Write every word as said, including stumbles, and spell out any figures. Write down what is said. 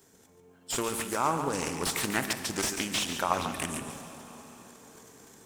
So if Yahweh was connected to this ancient god in any way,